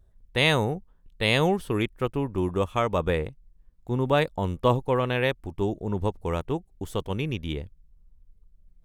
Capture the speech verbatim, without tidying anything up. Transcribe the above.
তেওঁ তেওঁৰ চৰিত্ৰটোৰ দুৰ্দশাৰ বাবে কোনোবাই অন্তঃকৰণেৰে পুতৌ অনুভৱ কৰাটোক উচটনি নিদিয়ে।